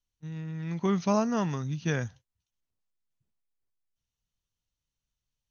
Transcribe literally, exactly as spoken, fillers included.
Hum, nunca ouvi falar não, mano. O que que é?